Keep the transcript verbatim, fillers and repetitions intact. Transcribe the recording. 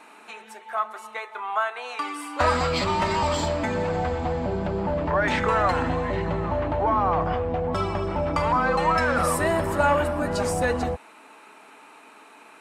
To confiscate the monies. Right scrum. Wow. My will. You sent flowers, but you said you